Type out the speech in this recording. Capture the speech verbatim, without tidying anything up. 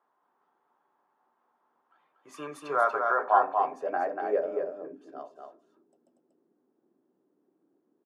He seems to have a grip on things and idea of himself.